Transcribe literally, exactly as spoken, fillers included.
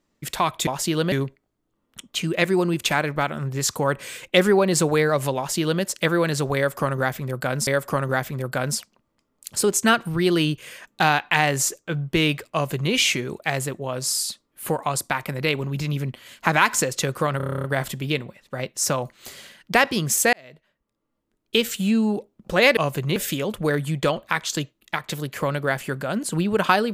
we've talked to velocity limit, to everyone we've chatted about on the Discord, everyone is aware of velocity limits. Everyone is aware of chronographing their guns, aware of chronographing their guns. So it's not really uh, as big of an issue as it was for us back in the day when we didn't even have access to a chronograph to begin with, right? So that being said, if you play out of a field where you don't actually actively chronograph your guns, we would highly